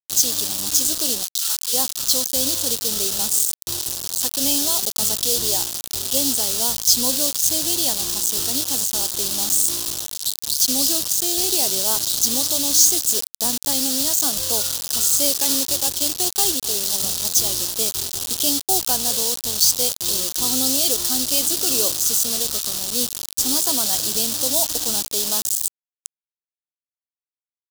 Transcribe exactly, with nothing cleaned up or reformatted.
地域のまちづくりの企画や調整に取り組んでいます。昨年は岡崎エリア、現在は下京区西部エリアの活性化に携わっています。下京区西部エリアでは地元の施設、団体の皆さんと活性化に向けた検討会議というものを立ち上げて、意見交換などを通して、えー、顔の見える関係づくりを進めるとともに、さまざまなイベントも行っています。